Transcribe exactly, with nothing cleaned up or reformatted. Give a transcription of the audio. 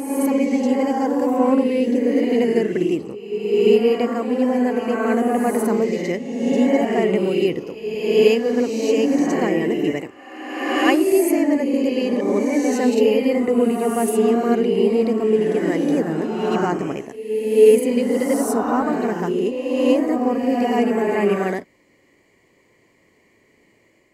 സമയത്ത് ജീവനക്കാർക്ക് ഫോൺ ഉപയോഗിക്കുന്നതിന് വിലക്ക് ഏർപ്പെടുത്തിയിരുന്നു. വേലയുടെ കമ്പനിയുമായി നടത്തിയ പണമിടപാട് സംബന്ധിച്ച് ജീവനക്കാരുടെ മൊഴിയെടുത്തു. രേഖകളും ശേഖരിച്ചതായാണ് വിവരം. ഐ ടി സേവനത്തിന്റെ പേരിൽ ഒന്നേ ദശാംശം ഏഴ് രണ്ട് കോടി രൂപ സി എം ആറിൽ വേലയുടെ കമ്പനിക്ക് നൽകിയതാണ് വിവാദമായത്. കേസിന്റെ ഗുരുതര സ്വഭാവം കണക്കാക്കി കേന്ദ്ര കോർപ്പറേറ്റ് കാര്യ മന്ത്രാലയമാണ്